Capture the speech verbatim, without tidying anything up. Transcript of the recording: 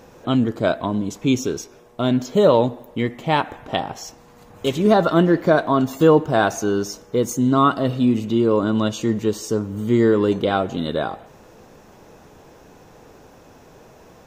undercut on these pieces until your cap pass. If you have undercut on fill passes, it's not a huge deal unless you're just severely gouging it out.